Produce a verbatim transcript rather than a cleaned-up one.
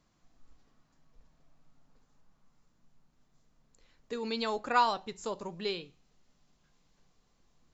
ты у меня украла пятьсот рублей